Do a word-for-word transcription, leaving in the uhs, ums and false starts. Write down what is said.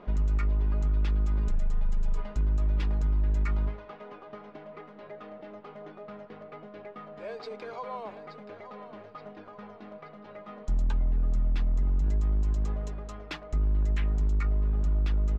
J K, hold on.